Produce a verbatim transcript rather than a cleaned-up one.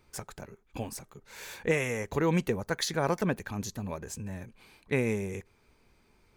作たる本作、えー、これを見て私が改めて感じたのはですね、えー